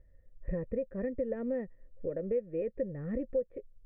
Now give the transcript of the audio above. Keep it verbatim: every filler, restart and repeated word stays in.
ராத்திரி கரண்ட் இல்லாம உடம்பே வேத்து நாரி போச்சு.